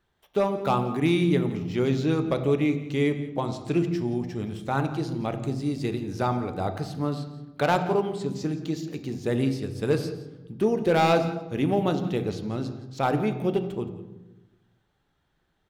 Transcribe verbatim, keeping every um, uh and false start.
توم کانگری ییٚمیُک جٲیزٕ بطور کے پانٛژترٕہ چھُ چھُ ہندوستان کِس مرکزی زیر انتظام لداخس منٛز قراقرم سلسلہٕ کِس أکِس ذیلی سلسلس دوٗر دراز ریمو منٛز ٹیگس منٛز ساروِی کھۄتہٕ تھوٚد